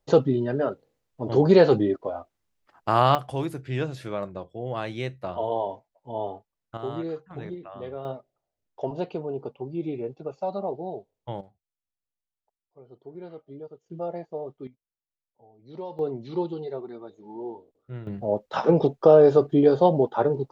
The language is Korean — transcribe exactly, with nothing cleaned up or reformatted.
어디서 빌리냐면 어, 어. 독일에서 빌릴 거야. 아, 거기서 빌려서 출발한다고? 아, 이해했다. 어, 어. 아, 독일에, 그렇게 하면 독일, 되겠다. 내가 검색해보니까 독일이 렌트가 싸더라고. 어. 그래서 독일에서 빌려서 출발해서 또 어, 유럽은 유로존이라 그래가지고 음. 어, 다른 국가에서 빌려서 뭐 다른